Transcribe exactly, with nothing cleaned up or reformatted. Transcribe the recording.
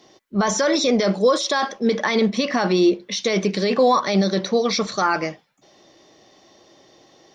Was soll ich in der Großstadt mit einem Pkw?, stellte Gregor eine rhetorische Frage.